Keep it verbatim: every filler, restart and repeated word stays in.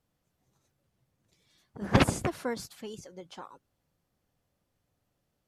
This is the first phase of the job.